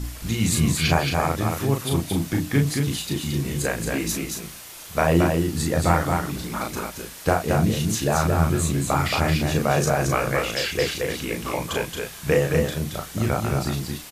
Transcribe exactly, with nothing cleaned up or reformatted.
Diesen scheinbar den Vorzug und begünstigte ihn in seinem Wesen, weil sie Erbarmen mit ihm hatte, da er nichts lernen, bis ihm wahrscheinlicherweise einmal recht schlecht ergehen konnte, während nach ihrer Ansicht